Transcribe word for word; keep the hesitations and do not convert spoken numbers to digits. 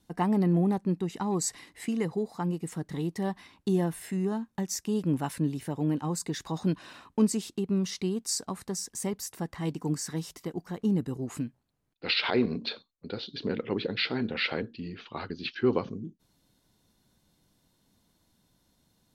vergangenen Monaten durchaus viele hochrangige Vertreter eher für als gegen Waffenlieferungen ausgesprochen und sich eben stets auf das Selbstverteidigungsrecht der Ukraine berufen. Das scheint, und das ist mir, glaube ich, ein Schein, da scheint die Frage sich für Waffen